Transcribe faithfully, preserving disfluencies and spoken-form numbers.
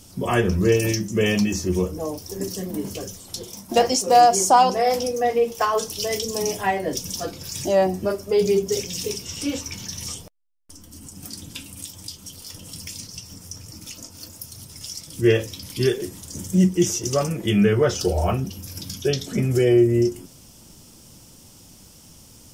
I don't know where, where is it? No, Philippine research. That is the south. Many, many towns, many, many islands. But yeah, but maybe the, the she's. Where it is one in the restaurant. They bring very.